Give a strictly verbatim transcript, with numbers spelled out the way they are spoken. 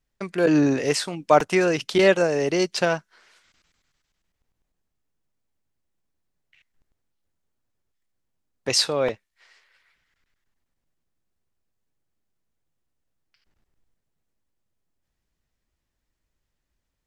ejemplo, el- es un partido de izquierda, de derecha. P S O E.